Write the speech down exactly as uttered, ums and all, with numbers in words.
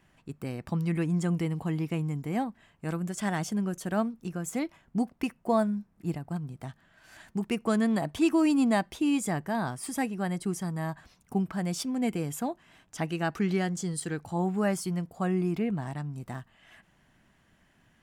이때 법률로 인정되는 권리가 있는데요. 여러분도 잘 아시는 것처럼 이것을 묵비권이라고 합니다. 묵비권은 피고인이나 피의자가 수사기관의 조사나 공판의 신문에 대해서 자기가 불리한 진술을 거부할 수 있는 권리를 말합니다.